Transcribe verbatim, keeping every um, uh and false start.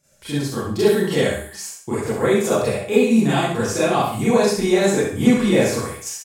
from different carriers, with rates up to eighty-nine percent off U S P S and U P S rates.